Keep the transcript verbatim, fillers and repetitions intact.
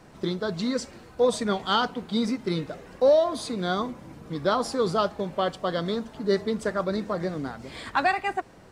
trinta dias, ou se não, ato quinze e trinta. Ou se não, me dá o seu usado como parte de pagamento, que de repente você acaba nem pagando nada. Agora que essa